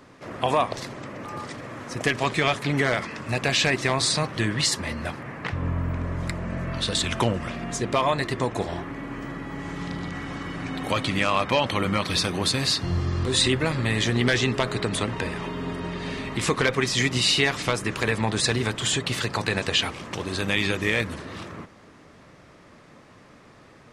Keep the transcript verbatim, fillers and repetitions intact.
Au revoir. C'était le procureur Klinger. Natacha était enceinte de huit semaines. Ça, c'est le comble. Ses parents n'étaient pas au courant. Tu crois qu'il y a un rapport entre le meurtre et sa grossesse? Possible, mais je n'imagine pas que Tom soit le père. Il faut que la police judiciaire fasse des prélèvements de salive à tous ceux qui fréquentaient Natacha. Pour des analyses A D N.